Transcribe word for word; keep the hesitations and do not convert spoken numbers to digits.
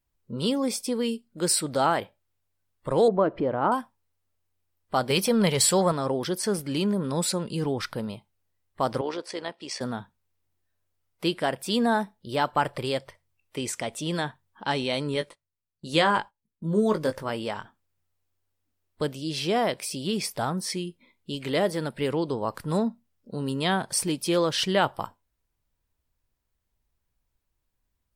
«Милостивый государь, проба пера». Под этим нарисована рожица с длинным носом и рожками. Под рожицей написано: «Ты картина, я портрет, ты скотина, а я нет, я морда твоя». Подъезжая к сией станции и глядя на природу в окно, у меня слетела шляпа.